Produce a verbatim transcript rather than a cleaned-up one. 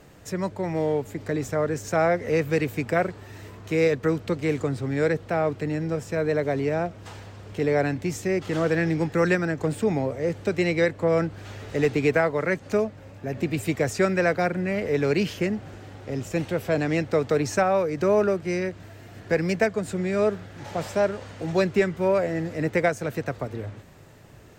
Hacemos como fiscalizadores S A C es verificar que el producto que el consumidor está obteniendo sea de la calidad que le garantice que no va a tener ningún problema en el consumo. Esto tiene que ver con el etiquetado correcto, la tipificación de la carne, el origen, el centro de faenamiento autorizado y todo lo que permita al consumidor pasar un buen tiempo, en, en este caso las fiestas patrias.